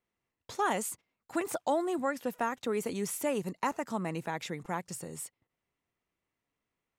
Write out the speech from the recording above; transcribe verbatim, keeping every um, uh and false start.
Plus, Quince only works with factories that use safe and ethical manufacturing practices.